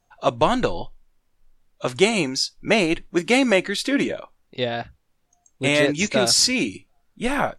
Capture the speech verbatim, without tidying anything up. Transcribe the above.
a bundle of games made with Game Maker Studio. Yeah. Legit and you stuff. Can see, yeah,